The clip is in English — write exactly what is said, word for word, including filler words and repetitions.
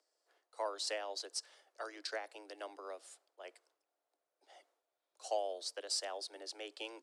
car sales, it's, are you tracking the number of, like, calls that a salesman is making